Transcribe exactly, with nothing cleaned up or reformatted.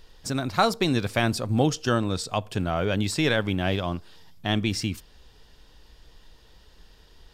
And it has been the defence of most journalists up to now, and you see it every night on N B C.